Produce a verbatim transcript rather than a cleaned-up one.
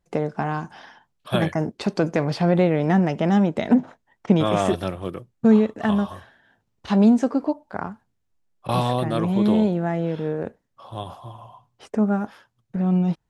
てるから、なんかはい。ちょっとでも喋れるようになんなきゃなみたいな国でああ、す。なるほど。そういう、あの、は多民族国家ですあ。ああ、かなるほね、ど。いわゆるはあ、は人が、いろんな